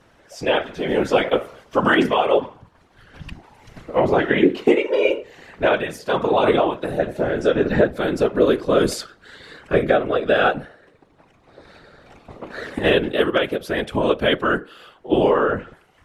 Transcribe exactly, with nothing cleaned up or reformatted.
snapped it to me. It was like a Febreze bottle. I was like, are you kidding me? Now I did stump a lot of y'all with the headphones. I did the headphones up really close. I got them like that. And everybody kept saying toilet paper or